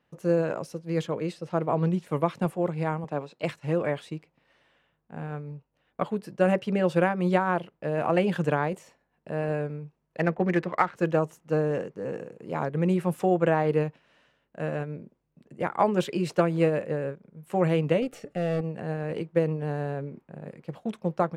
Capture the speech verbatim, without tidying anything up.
dat, uh, als dat weer zo is. Dat hadden we allemaal niet verwacht na vorig jaar, want hij was echt heel erg ziek. Um, maar goed, dan heb je inmiddels ruim een jaar uh, alleen gedraaid. Um, en dan kom je er toch achter dat de, de, ja, de manier van voorbereiden um, ja, anders is dan je uh, voorheen deed. En uh, ik, ben, uh, uh, ik heb goed contact